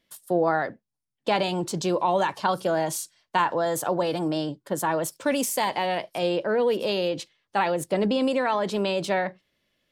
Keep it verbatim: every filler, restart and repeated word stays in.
for getting to do all that calculus that was awaiting me, because I was pretty set at a, a early age that I was going to be a meteorology major.